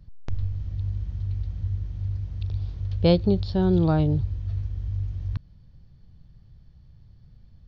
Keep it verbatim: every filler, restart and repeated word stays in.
пятница онлайн